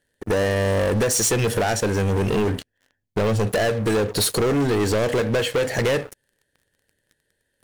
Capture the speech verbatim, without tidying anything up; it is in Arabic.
ده ده السم في العسل زي ما بنقول. لو مثلا انت قاعد بتسكرول يظهر لك بقى شويه حاجات